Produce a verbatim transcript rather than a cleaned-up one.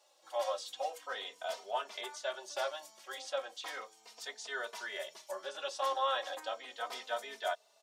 Call us toll-free at one eight seven seven, three seven two, six zero three eight or visit us online at w w w dot